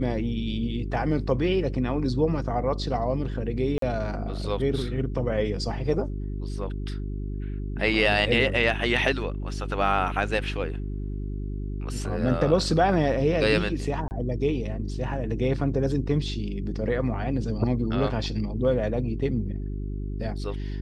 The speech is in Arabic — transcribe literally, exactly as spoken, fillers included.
ما يتعامل طبيعي، لكن اول اسبوع ما يتعرضش لعوامل خارجيه غير بالظبط. غير طبيعيه، صح كده؟ بالظبط. هي اه يعني هي حلو. هي هي حلوة بس هتبقى عذاب شوية. بس اه ما انت هي بص بقى، ما هي جاية دي مني. سياحه علاجيه، يعني سياحه علاجيه، فانت لازم تمشي بطريقه معينه زي ما هو بيقول لك اه عشان موضوع العلاج يتم بتاع. بالظبط.